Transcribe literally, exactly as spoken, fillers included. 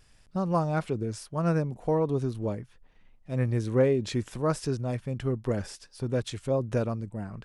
Not long after this, one of them quarreled with his wife, and in his rage he thrust his knife into her breast, so that she fell dead on the ground.